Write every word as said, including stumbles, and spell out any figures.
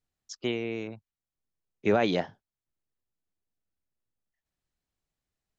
Es que, que vaya.